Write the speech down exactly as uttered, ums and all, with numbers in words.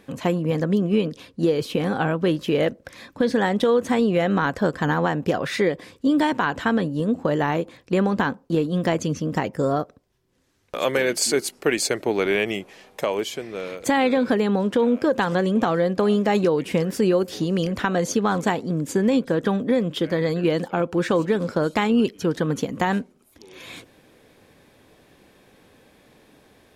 参议员的命运也悬而未决。昆士兰州参议员马特·卡纳万表示，应该把他们赢回来，联盟党也应该进行改革。I mean, it's it's pretty simple that in any coalition, the 在任何联盟中，各党的领导人都应该有权自由提名他们希望在影子内阁中任职的人员，而不受任何干预，就这么简单。